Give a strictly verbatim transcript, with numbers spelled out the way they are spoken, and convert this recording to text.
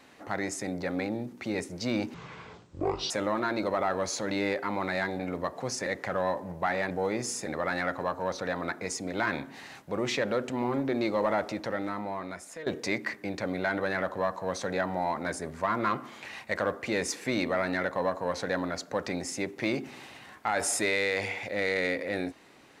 Paris Saint-Germain, P S G, Barcelona ni ko bara ko solie amona Young Leverkusen e karo Bayern Boys ne bara nyala ko ba ko solie amona A C Milan. Borussia Dortmund ni ko bara Tottenham na Celtic, Inter Milan bara nyala ko ba ko solie amona na Sevilla e karo P S V bara nyala ko ba ko solie amona Sporting C P as eh,